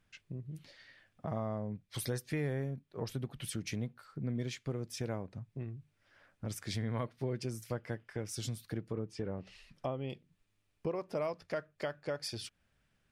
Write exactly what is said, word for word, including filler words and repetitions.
Mm-hmm. А последствие, още докато си ученик, намираш първата си работа. Mm-hmm. Разкажи ми малко повече за това как всъщност откри първата си работа. Ами, първата работа как, как, как се случи.